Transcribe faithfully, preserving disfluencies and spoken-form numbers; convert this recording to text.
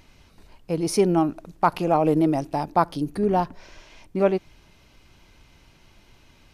Eli silloin Pakila oli nimeltään Pakin kylä, niin oli